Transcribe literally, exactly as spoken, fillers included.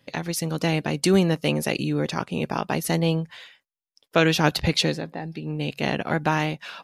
every single day by doing the things that you were talking about, by sending photoshopped pictures of them being naked, or by